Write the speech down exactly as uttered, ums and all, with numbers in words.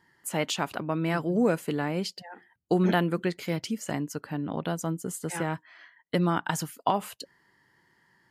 Zeit schafft, aber mehr Ruhe vielleicht, ja. um dann wirklich kreativ sein zu können, oder? Sonst ist das ja, ja immer, also oft